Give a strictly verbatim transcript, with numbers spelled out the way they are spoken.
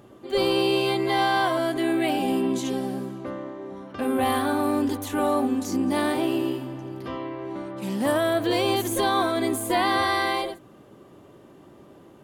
Be another angel around the throne tonight. Your love lives on inside.